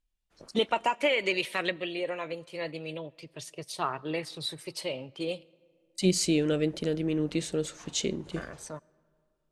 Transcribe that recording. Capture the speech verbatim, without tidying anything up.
Le patate devi farle bollire una ventina di minuti per schiacciarle, sono sufficienti? Sì, sì, una ventina di minuti sono sufficienti. Ah, insomma.